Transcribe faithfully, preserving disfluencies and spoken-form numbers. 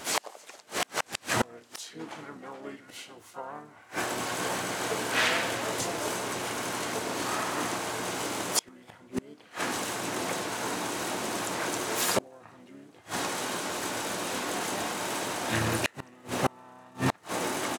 We're at two hundred milliliters so far. three hundred. four hundred. And we're turning on